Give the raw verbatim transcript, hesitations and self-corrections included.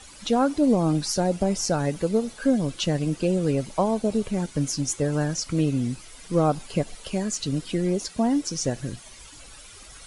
jogged along side by side, the Little Colonel chatting gaily of all that had happened since their last meeting. Rob kept casting curious glances at her.